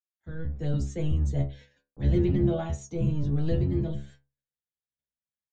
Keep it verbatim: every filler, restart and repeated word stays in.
heard those sayings that we're living in the last days, we're living in the